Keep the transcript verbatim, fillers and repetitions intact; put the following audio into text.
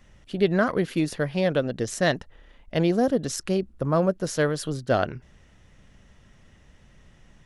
She did not refuse her hand on the descent, and he let it escape the moment the service was done.